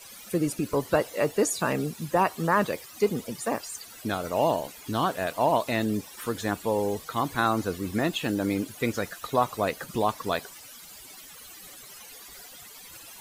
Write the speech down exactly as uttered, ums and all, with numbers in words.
for these people. But at this time, that magic didn't exist. Not at all. Not at all. And for example, compounds, as we've mentioned, I mean, things like clock-like, block-like.